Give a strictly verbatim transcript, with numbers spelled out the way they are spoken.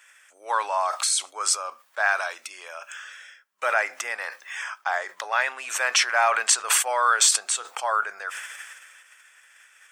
warlocks was a bad idea. But I didn't. I blindly ventured out into the forest and took part in their